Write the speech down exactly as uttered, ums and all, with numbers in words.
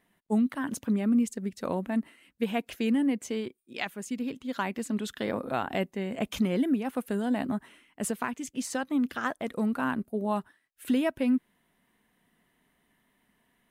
Ungarns premierminister Viktor Orbán vil have kvinderne til, ja, for at sige det helt direkte, som du skriver, at, at knalde mere for fædrelandet. Altså faktisk i sådan en grad, at Ungarn bruger flere penge